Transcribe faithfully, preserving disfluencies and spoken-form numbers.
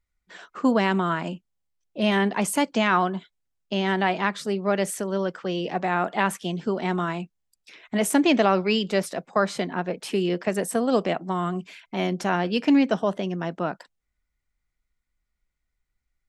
Who am I? And I sat down and I actually wrote a soliloquy about asking, who am I? And it's something that I'll read just a portion of it to you because it's a little bit long, and uh, you can read the whole thing in my book.